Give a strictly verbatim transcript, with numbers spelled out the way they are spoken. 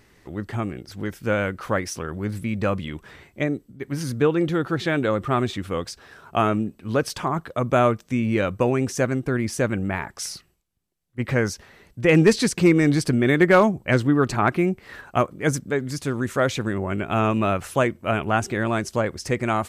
with Cummins, with uh, Chrysler, with V W. And this is building to a crescendo, I promise you folks. Um, let's talk about the uh, Boeing seven thirty-seven MAX. Because, and this just came in just a minute ago as we were talking. Uh, as Just to refresh everyone, um, uh, flight, uh, Alaska Airlines flight was taken off